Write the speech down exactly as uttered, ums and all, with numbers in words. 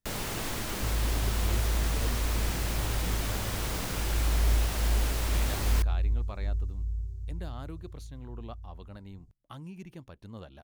കാര്യങ്ങൾ പറയാത്തതും എന്റെ ആരോഗ്യ പ്രശ്നങ്ങളോടുള്ള അവഗണനയും അംഗീകരിക്കാൻ പറ്റുന്നതല്ല.